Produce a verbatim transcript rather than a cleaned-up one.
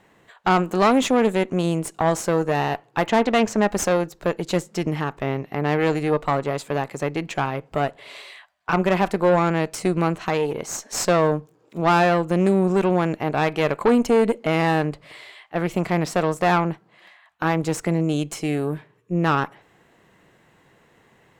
Um, the long and short of it means also that I tried to bank some episodes, but it just didn't happen. And I really do apologize for that because I did try. But I'm going to have to go on a two-month hiatus. So while the new little one and I get acquainted and everything kind of settles down, I'm just going to need to not